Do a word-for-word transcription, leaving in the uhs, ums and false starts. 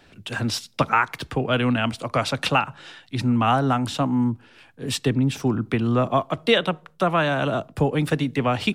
Hans dragt på er det jo nærmest at gøre sig klar i sådan meget langsomme, stemningsfulde billeder. Og, og der, der, der var jeg på, ikke? Fordi det var helt